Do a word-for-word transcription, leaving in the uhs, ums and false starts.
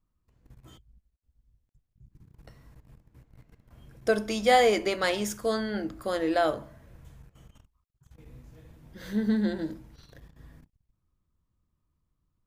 Tortilla de, de maíz con, con helado.